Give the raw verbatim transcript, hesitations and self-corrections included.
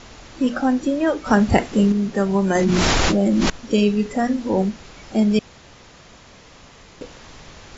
He continued contacting the woman when they returned home, and they